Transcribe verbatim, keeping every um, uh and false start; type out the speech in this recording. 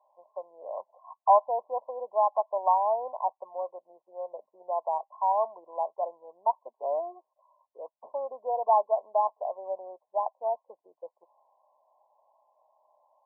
from you. Also, feel free to drop us a line at the morbid museum at gmail dot com. We love getting your messages. We're pretty good about getting back to everyone who reaches out to us because we just